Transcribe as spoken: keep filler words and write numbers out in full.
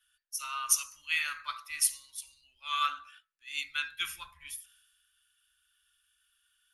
Ça, ça pourrait impacter son, son moral et même deux fois plus.